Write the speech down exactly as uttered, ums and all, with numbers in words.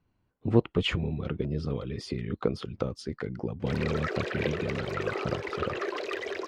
Вот почему мы организовали серию консультаций как глобального, так и регионального характера.